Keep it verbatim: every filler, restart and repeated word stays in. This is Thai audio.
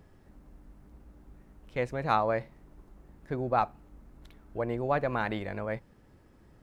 เคสเมื่อเช้าเว้ยคือกูแบบวันนี้กูว่าจะมาดีแล้วนะเว้ย